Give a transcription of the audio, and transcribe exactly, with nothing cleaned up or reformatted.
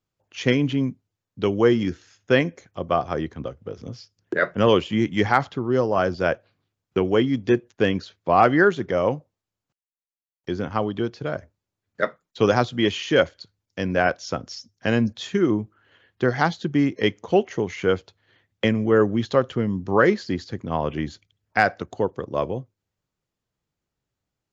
changing the way you think about how you conduct business. Yep. In other words, you, you have to realize that the way you did things five years ago isn't how we do it today. Yep. So there has to be a shift in that sense. And then two, there has to be a cultural shift in where we start to embrace these technologies at the corporate level.